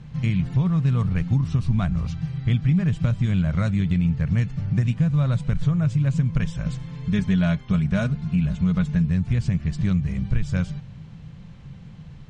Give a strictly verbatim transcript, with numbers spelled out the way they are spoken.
El Foro de los Recursos Humanos, el primer espacio en la radio y en Internet dedicado a las personas y las empresas, desde la actualidad y las nuevas tendencias en gestión de empresas,